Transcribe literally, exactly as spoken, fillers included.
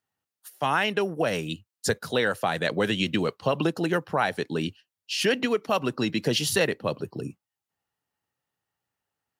find a way to clarify that, whether you do it publicly or privately. Should do it publicly because you said it publicly.